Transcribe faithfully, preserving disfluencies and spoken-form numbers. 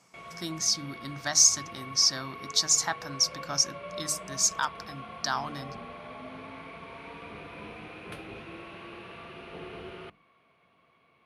things you invested in, so it just happens because it is this up and down and